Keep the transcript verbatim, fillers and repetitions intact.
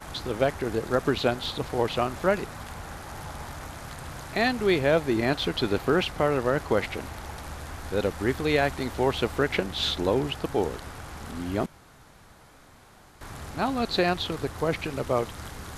It's the vector that represents the force on Freddie. And we have the answer to the first part of our question, that a briefly acting force of friction slows the board. Yum. Now let's answer the question about